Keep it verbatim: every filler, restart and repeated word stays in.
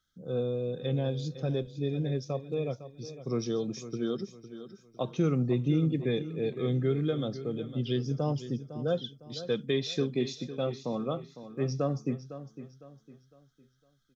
e, enerji taleplerini hesaplayarak biz projeyi oluşturuyoruz. Atıyorum dediğin gibi e, öngörülemez böyle bir rezidans diktiler. İşte beş yıl geçtikten sonra rezidans dik